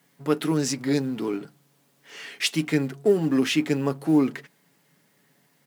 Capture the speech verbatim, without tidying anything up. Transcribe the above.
pătrunzi gândul. Știi când umblu și când mă culc,